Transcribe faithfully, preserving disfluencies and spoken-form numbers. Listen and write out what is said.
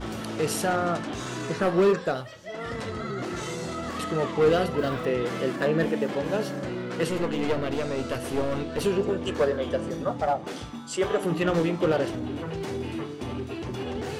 esa, esa vuelta es como puedas durante el timer que te pongas. Eso es lo que yo llamaría meditación. Eso es un tipo de meditación, ¿no? Para, siempre funciona muy bien con la respiración.